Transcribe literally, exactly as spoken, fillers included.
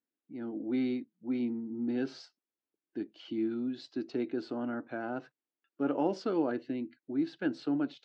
You know, we we miss the cues to take us on our path, but also I think we've spent so much